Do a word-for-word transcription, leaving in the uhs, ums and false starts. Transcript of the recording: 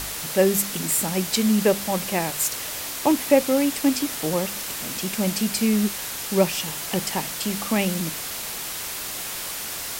Fo's Inside Geneva podcast. On February twenty-fourth, twenty twenty-two, Russia attacked Ukraine.